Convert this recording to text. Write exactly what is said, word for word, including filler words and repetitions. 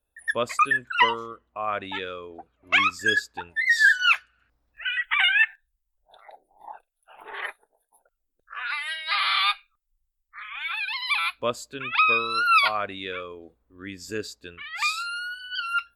Bustin' Fur Audio Resistance. Bustin' Fur Audio Resistance.